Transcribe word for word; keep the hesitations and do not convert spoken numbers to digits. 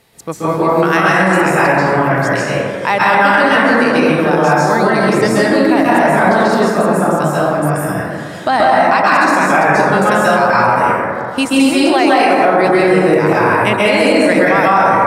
Before, Before my eyes decided to go on first date. I had not been actively dating for the last four years simply because I wanted to just focus on myself and my son. But I just decided to put myself out there. He seemed like a really good guy, and he is a great father.